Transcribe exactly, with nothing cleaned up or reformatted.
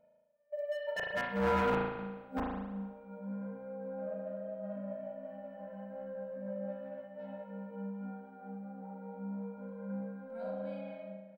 Roman